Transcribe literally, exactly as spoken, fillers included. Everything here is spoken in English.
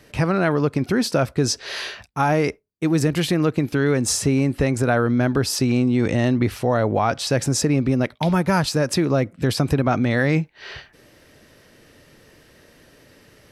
Kevin and I were looking through stuff because I, it was interesting looking through and seeing things that I remember seeing you in before I watched Sex and the City and being like, oh my gosh, that too. Like there's something about Mary.